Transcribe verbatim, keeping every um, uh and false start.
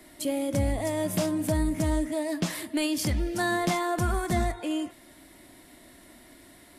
觉得分分合合没什么了不得已。